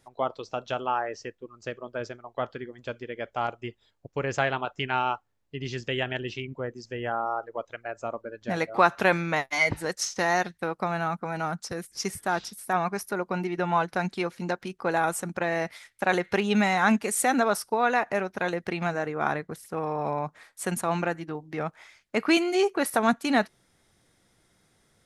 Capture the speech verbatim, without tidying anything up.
un quarto sta già là e se tu non sei pronto alle sei meno un quarto ti cominci a dire che è tardi, oppure sai la mattina gli dici svegliami alle cinque e ti sveglia alle quattro e mezza, robe del Alle genere, no? quattro e mezza, certo, come no, come no, cioè, ci sta, ci sta, ma questo lo condivido molto anch'io fin da piccola, sempre tra le prime, anche se andavo a scuola, ero tra le prime ad arrivare, questo senza ombra di dubbio. E quindi questa mattina